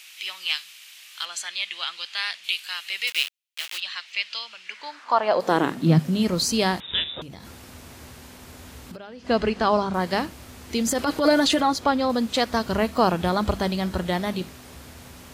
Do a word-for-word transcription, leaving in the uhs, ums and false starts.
Pyongyang. Alasannya dua anggota D K P B B yang punya hak veto mendukung Korea Utara, yakni Rusia dan China. Beralih ke berita olahraga, tim sepak bola nasional Spanyol mencetak rekor dalam pertandingan perdana di